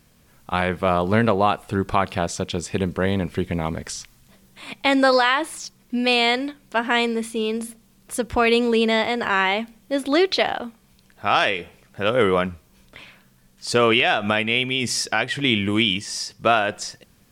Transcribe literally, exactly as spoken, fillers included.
I've uh, learned a lot through podcasts such as Hidden Brain and Freakonomics. And the last man behind the scenes supporting Lena and I is Lucho. Hi. Hello, everyone. So yeah, my name is actually Luis, but